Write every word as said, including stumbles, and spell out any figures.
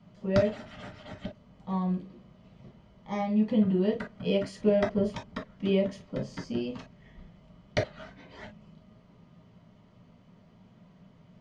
squared, um, and you can do it. Ax squared plus bx plus c